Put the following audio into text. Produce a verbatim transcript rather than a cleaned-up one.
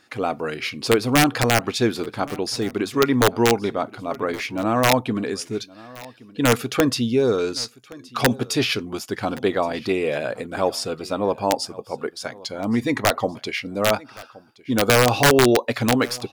collaboration. So it's around collaboratives with a capital C, but it's really more broadly about collaboration. And our argument is that, you know, for twenty years, competition was the kind of big idea in the health service and other parts of the public sector. And when we think about competition, there are, you know, there are whole economics